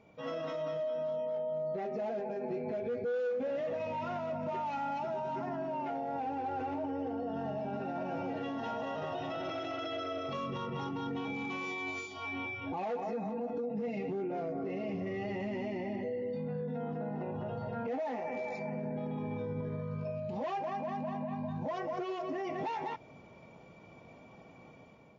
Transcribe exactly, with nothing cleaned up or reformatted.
गजानंद कर दे मेरा आज हम तुम्हें बुलाते हैं। क्या है? One two three